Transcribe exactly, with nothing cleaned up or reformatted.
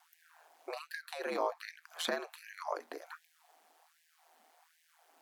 minkä kirjoitin, sen kirjoitin.